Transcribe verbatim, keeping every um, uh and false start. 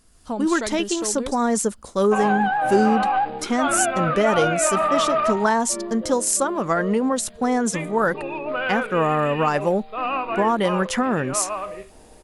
Holmes we were taking supplies of clothing, food, tents, and bedding sufficient to last until some of our numerous plans of work, after our arrival, brought in returns.